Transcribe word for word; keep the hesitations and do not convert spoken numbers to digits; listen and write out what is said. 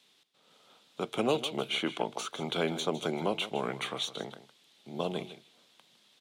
The penultimate shoebox contained something much more interesting: money.